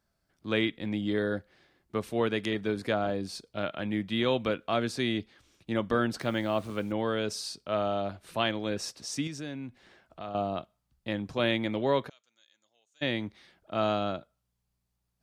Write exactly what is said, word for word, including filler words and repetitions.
late in the year before they gave those guys a, a new deal. But obviously, you know, Burns coming off of a Norris uh, finalist season uh, and playing in the World Cup and the, and the whole thing, uh,